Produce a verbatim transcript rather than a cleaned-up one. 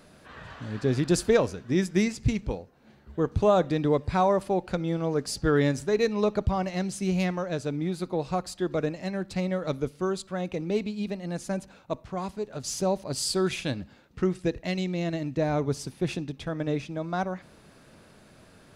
He just, he just feels it. These, these people were plugged into a powerful communal experience. They didn't look upon M C Hammer as a musical huckster, but an entertainer of the first rank, and maybe even, in a sense, a prophet of self-assertion, proof that any man endowed with sufficient determination, no matter